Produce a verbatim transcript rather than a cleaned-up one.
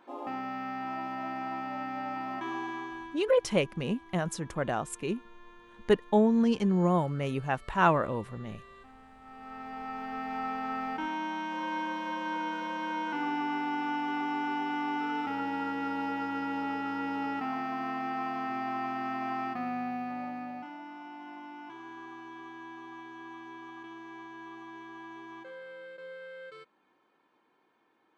"You may take me," answered Twardowski, "but only in Rome may you have power over me."